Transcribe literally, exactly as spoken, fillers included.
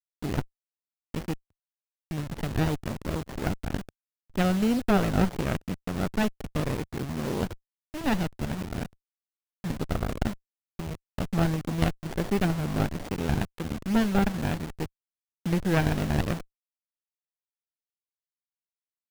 miten äiti on koulutyöpäin. Siellä on niin paljon asioita, mitkä vaan kaikki periytyy mulle. Minä hetkenä hyvää. Niin kuin tavallaan. Mä oon niin kuin miettinyt sitä sydänhommaa nyt sillä, että mä en varsinaisesti nykyään enää jo